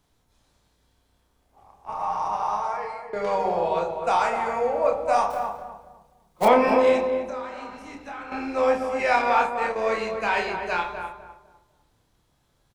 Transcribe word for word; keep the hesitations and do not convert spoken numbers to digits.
哎呦だよだ、こんにちは一段の幸せをいたいた。